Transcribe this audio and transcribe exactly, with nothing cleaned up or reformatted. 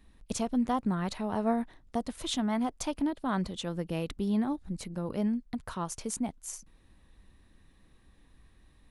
It happened that night, however, that the fisherman had taken advantage of the gate being open to go in and cast his nets.